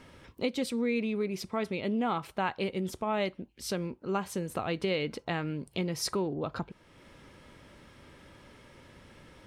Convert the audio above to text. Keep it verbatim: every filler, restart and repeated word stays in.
it just really, really surprised me enough that it inspired some lessons that I did um, in a school a couple